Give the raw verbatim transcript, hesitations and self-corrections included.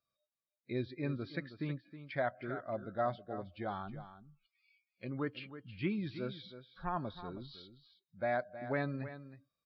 is in the sixteenth chapter of the Gospel of John, in which Jesus promises that when